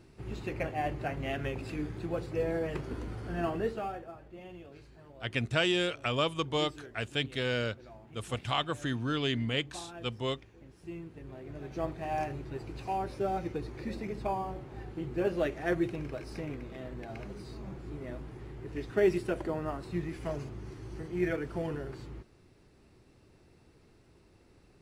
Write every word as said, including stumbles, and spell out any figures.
just to kind of add dynamic to, to what's there. And, and then on this side, uh, Daniel, he's kind of like... I can tell you, I love the book. I think uh, the photography really makes the book. And synth and like another drum pad, and he plays guitar stuff, he plays acoustic guitar. He does like everything but sing, and uh, it's, you know, if there's crazy stuff going on, it's usually from, from either of the corners.